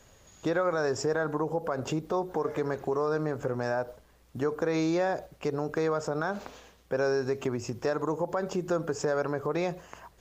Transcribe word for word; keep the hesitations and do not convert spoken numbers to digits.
Quiero agradecer al brujo Panchito porque me curó de mi enfermedad. Yo creía que nunca iba a sanar, pero desde que visité al brujo Panchito empecé a ver mejoría.